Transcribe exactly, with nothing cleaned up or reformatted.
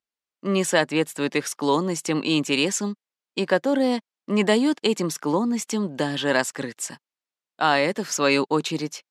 не соответствует их склонностям и интересам, и которая не дает этим склонностям даже раскрыться. А это, в свою очередь,